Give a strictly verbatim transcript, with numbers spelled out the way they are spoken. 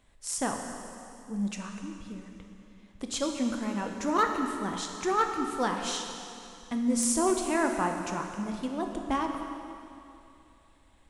So, when the Draken appeared, the children cried out, "Drakenflesh! Drakenflesh!" And this so terrified the Draken that he let the bag